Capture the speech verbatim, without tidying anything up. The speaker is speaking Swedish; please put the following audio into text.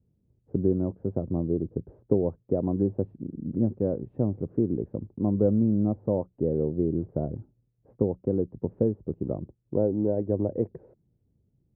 så blir man också så att man vill typ stalka. Man blir så ganska känslofylld liksom. Man börjar minnas saker och vill så här stalka lite på Facebook ibland. Med, med gamla ex.